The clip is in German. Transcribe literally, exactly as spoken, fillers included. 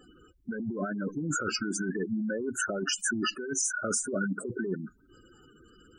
Wenn du eine unverschlüsselte E-Mail falsch zustellst, hast du ein Problem.